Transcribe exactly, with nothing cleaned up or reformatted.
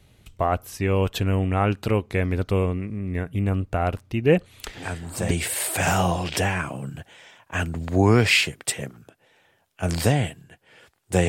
spazio, ce n'è un altro che è ambientato in, in Antartide. And they fell down and worshipped him. And then they